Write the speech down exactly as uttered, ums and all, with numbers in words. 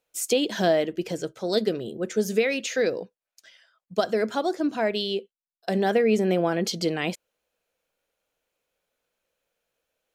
statehood because of polygamy, which was very true. But the Republican Party, another reason they wanted to deny